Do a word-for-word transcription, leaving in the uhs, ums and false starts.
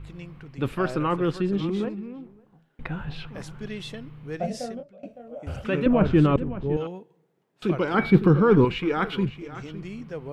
To the, the first inaugural season she played? Mm-hmm. Gosh. Aspiration, very simply. I did watch the inaugural. But actually, for her though, she actually, she actually.